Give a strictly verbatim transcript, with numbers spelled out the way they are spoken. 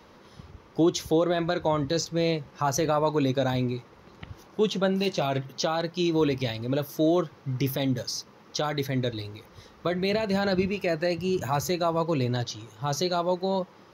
कुछ four member contest में Hasegawa को लेकर आएंगे, कुछ बंदे चार चार की वो लेके आएंगे, मतलब फोर डिफेंडर्स, चार डिफेंडर लेंगे। बट मेरा ध्यान अभी भी कहता है कि हासेगावा को लेना चाहिए। हासेगावा को